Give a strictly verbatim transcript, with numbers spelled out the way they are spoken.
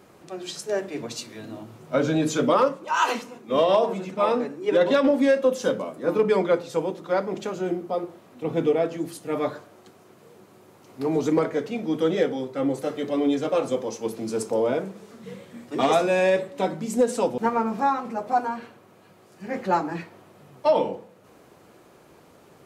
Pan już jest lepiej właściwie, no. Ale że nie trzeba? Ale, no, no widzi pan? Nie Jak wiem, ja bo... mówię, to trzeba. Ja zrobię ją gratisowo, tylko ja bym chciał, żeby mi pan trochę doradził w sprawach, no może marketingu to nie, bo tam ostatnio panu nie za bardzo poszło z tym zespołem, ale jest... tak biznesowo. Namalowałam dla pana reklamę. O!